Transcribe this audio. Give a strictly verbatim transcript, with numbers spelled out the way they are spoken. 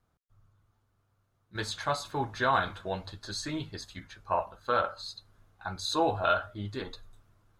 Mistrustful Giant wanted to see his future partner first, and saw her he did.